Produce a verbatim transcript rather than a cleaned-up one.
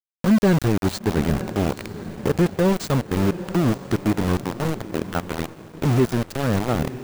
When Dante was still a young boy, there befell something that proved to be the most wonderful happening in his entire life.